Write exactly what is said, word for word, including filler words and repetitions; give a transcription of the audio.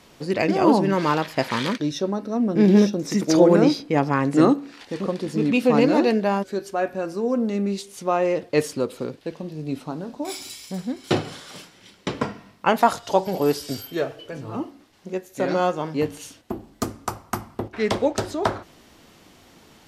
Sieht eigentlich ja. aus wie normaler Pfeffer, ne? Riech schon mal dran, man mhm. riecht schon Zitrone. Zitronig, ja Wahnsinn. Ne? Der kommt jetzt in die Wie viel Pfanne. Nehmen wir denn da? Für zwei Personen nehme ich zwei Esslöffel. Der kommt jetzt in die Pfanne kurz. Mhm. Einfach trocken rösten. Ja, genau. Jetzt zermörsern. Ja. Jetzt geht ruckzuck.